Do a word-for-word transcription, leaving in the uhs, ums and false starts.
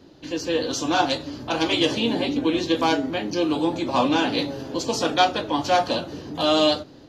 से सुना है और हमें यकीन है कि पुलिस डिपार्टमेंट जो लोगों की भावना है उसको सरकार तक पहुंचाकर